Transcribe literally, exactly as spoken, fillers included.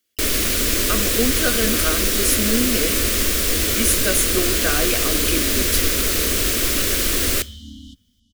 Am unteren Rand des Nune ist das Do-Dai-Angebot.